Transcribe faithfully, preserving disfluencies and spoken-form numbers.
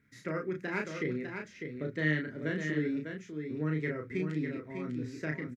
start with that shape, but then eventually, eventually we want to get our pinky on the second